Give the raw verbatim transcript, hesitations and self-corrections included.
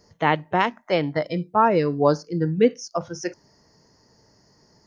that back then the empire was in the midst of a succession